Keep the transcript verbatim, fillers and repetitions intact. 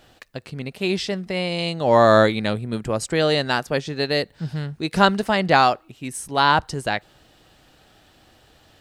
a communication thing, or, you know, he moved to Australia and that's why she did it. Mm-hmm. We come to find out he slapped his ex